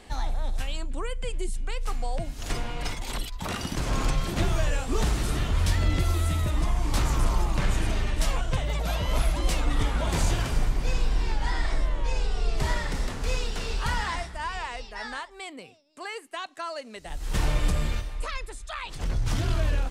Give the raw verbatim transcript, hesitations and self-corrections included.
I am pretty despicable. You better look. Alright, alright, I'm not Minnie. Please stop calling me that. Time to strike!